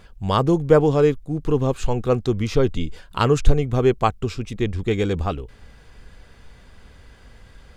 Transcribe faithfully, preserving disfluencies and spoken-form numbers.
মাদক ব্যবহারের কুপ্রভাব সংক্রান্ত বিষয়টি আনুষ্ঠানিকভাবে পাঠ্যসূচিতে ঢুকে গেলে ভালো